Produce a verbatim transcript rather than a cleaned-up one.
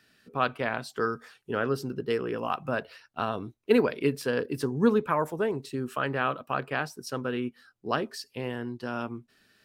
podcast, or, you know, I listen to the Daily a lot, but um, anyway, it's a, it's a really powerful thing to find out a podcast that somebody likes and, um,